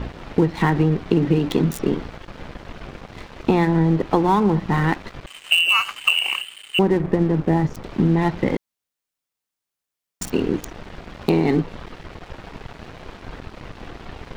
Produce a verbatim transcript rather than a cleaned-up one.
with having a vacancy. And along with that, would have been the best method in